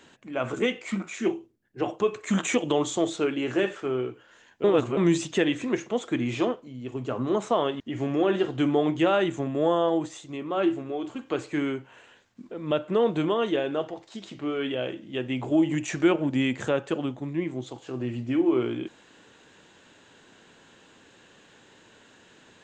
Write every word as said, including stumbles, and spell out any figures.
la vraie culture, genre pop culture dans le sens euh, les refs euh, euh, Ouais. vraiment musical et film, je pense que les gens ils regardent moins ça, hein. Ils vont moins lire de manga, ils vont moins au cinéma, ils vont moins au truc parce que maintenant, demain, il y a n'importe qui qui peut. Il y a, il y a des gros youtubeurs ou des créateurs de contenu, ils vont sortir des vidéos. euh,